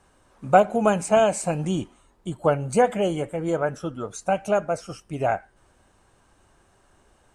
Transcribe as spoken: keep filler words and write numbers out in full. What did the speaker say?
Va començar a ascendir i quan ja creia que havia vençut l'obstacle va sospirar.